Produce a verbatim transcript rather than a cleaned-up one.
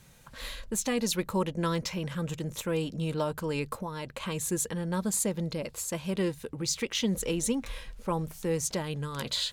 The state has recorded one thousand nine hundred three new locally acquired cases and another seven deaths ahead of restrictions easing from Thursday night.